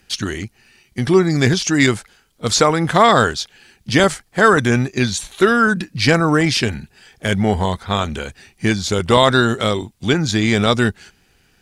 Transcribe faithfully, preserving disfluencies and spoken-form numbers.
history, including the history of, of selling cars. Jeff Harridan is third generation at Mohawk Honda. His uh, daughter, uh, Lindsay, and other